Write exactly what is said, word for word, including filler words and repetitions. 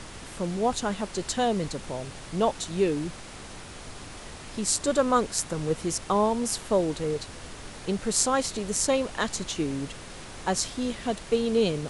from what I have determined upon, not you." He stood amongst them with his arms folded, in precisely the same attitude as he had been in